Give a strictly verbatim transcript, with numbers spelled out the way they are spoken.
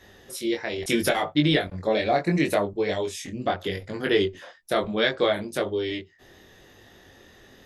似係召集呢啲人過嚟啦，跟住就會有選拔嘅，咁佢哋就每一個人就會